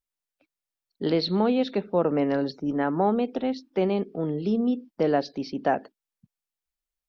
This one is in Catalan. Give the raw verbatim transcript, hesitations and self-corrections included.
Les molles que formen els dinamòmetres tenen un límit d'elasticitat.